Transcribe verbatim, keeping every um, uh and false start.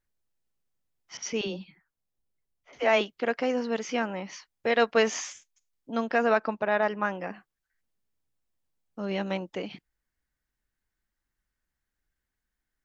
Sí, sí hay, creo que hay dos versiones, pero pues nunca se va a comparar al manga, obviamente.